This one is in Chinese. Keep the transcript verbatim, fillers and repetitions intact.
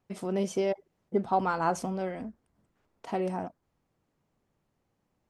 服那些去跑马拉松的人，太厉害了。